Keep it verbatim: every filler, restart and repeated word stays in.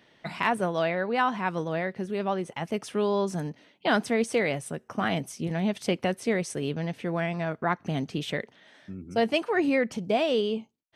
has a lawyer. We all have a lawyer because we have all these ethics rules, and you know, it's very serious. Like clients, you know, you have to take that seriously, even if you're wearing a Rock Band t-shirt. Mm-hmm. So I think we're here today